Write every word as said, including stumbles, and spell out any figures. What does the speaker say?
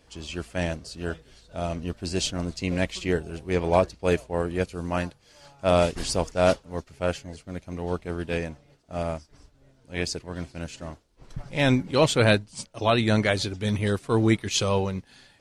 which is your fans, your um, your position on the team next year. There's, we have a lot to play for. You have to remind uh, yourself that we're professionals. We're going to come to work every day, and uh, like I said, we're going to finish strong. And you also had a lot of young guys that have been here for a week or so, and